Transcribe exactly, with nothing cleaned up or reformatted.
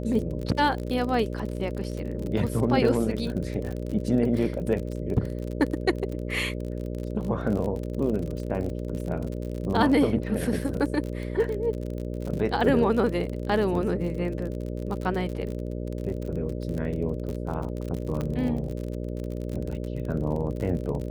めっちゃやばい活躍してる。コスパ良すぎ。一年中活躍してる。しかもあのプールの下に引くさ、あね、あるものであるもので全部賄えてる。ベッドで落ちないようとさ、あとあの、うん、なんだっけ、あのテント